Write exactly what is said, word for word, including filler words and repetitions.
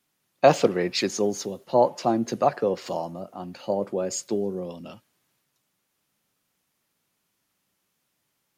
Etheridge is also a part-time tobacco farmer and hardware store owner.